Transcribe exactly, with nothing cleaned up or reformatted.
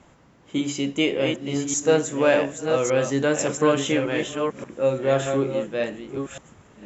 He cited an instance where a resident approached him at a grassroots event.